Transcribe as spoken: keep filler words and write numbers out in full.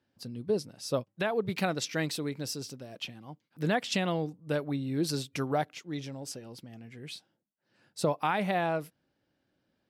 It's a new business. So that would be kind of the strengths and weaknesses to that channel. The next channel that we use is direct regional sales managers. So I have